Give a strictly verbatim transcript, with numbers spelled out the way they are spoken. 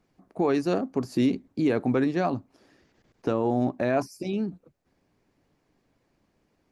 coisa por si e é com berinjela. Então, é assim.